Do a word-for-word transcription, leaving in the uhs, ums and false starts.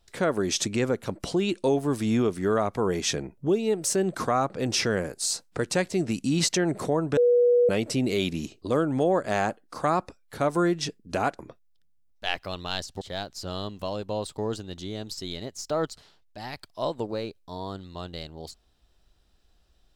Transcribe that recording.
coverage to give a complete overview of your operation. Williamson Crop Insurance, protecting the Eastern Corn Belt nineteen eighty. Learn more at crop coverage dot com. Back on my sports chat, some volleyball scores in the G M C, and it starts back all the way on Monday, and we'll